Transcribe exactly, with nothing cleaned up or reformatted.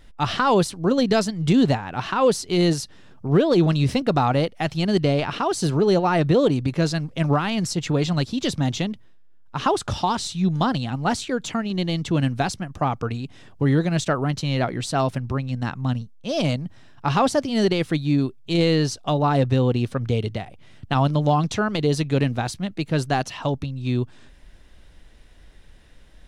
A house really doesn't do that. A house is really, when you think about it, at the end of the day, a house is really a liability because in, in Ryan's situation, like he just mentioned, a house costs you money unless you're turning it into an investment property where you're going to start renting it out yourself and bringing that money in. A house at the end of the day for you is a liability from day to day. Now, in the long term, it is a good investment because that's helping you